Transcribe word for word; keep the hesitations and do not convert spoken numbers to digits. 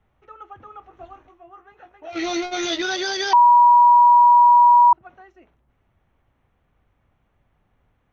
Falta uno, falta uno, por favor, por favor, venga, venga. ¡Uy, uy, uy! ¡Ayuda, ayuda, ayuda! Falta ese.